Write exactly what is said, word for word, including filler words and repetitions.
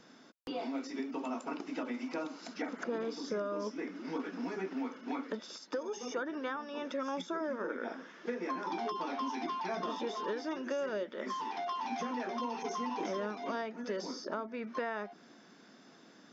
Okay, so it's still shutting down the internal server. It just isn't good. I don't like this. I'll be back.